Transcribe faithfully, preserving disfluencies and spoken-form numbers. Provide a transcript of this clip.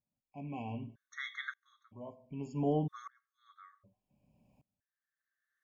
A man taking a photograph in a small body of water.